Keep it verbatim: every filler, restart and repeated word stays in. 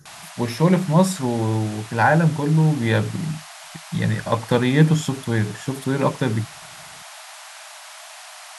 والشغل في مصر وفي العالم كله بي... يعني أكتريته السوفت وير السوفت وير أكتر بكتير.